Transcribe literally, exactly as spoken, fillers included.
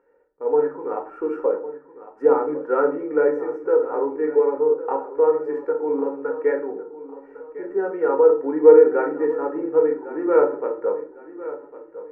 আমার এখন আফসোস হয় যে আমি ড্রাইভিং লাইসেন্সটা ভারতে করানোর আপ্রাণ চেষ্টা করলাম না কেন। এতে আমি আমার পরিবারের গাড়িতে স্বাধীনভাবে ঘুরে বেড়াতে পারতাম।